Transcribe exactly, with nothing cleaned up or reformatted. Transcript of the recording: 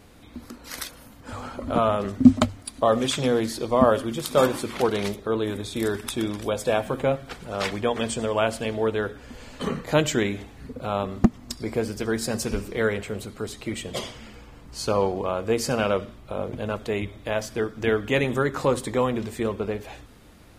Um, our missionaries of ours, we just started supporting earlier this year to West Africa. Uh, we don't mention their last name or their country um, because it's a very sensitive area in terms of persecution. So uh, they sent out a, uh, an update. Asked they're they're getting very close to going to the field, but they've